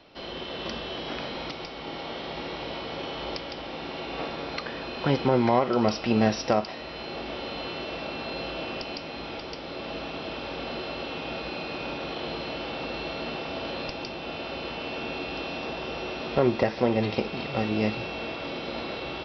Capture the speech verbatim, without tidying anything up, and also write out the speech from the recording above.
Wait, my monitor must be messed up. I'm definitely gonna get eaten by the Yeti.